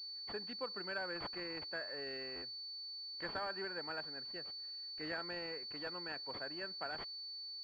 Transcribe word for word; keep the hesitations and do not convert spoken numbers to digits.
sentí por primera vez que esta, eh, que estaba libre de malas energías, que ya me, que ya no me acosarían para